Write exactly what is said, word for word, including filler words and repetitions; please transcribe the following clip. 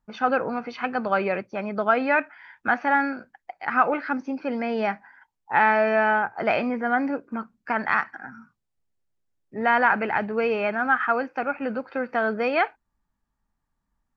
مش هقدر اقول مفيش حاجة اتغيرت، يعني اتغير مثلا هقول خمسين في المية. آه لان زمان ما كان أ- لا لا بالادوية، يعني انا حاولت اروح لدكتور تغذية.